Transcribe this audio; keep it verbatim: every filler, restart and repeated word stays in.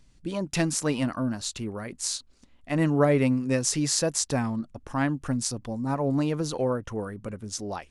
Be intensely in earnest, he writes. And in writing this, he sets down a prime principle not only of his oratory, but of his life.